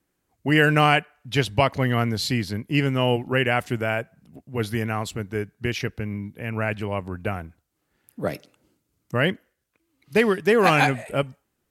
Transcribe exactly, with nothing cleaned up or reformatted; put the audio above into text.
we are not just buckling on the season, even though right after that was the announcement that Bishop and, and Radulov were done. Right. Right? They were they were on I, a, a